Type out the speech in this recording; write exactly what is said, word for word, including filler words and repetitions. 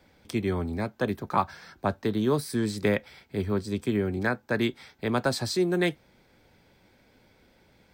できるようになったりとか、バッテリーを数字で表示できるようになったり、また写真のね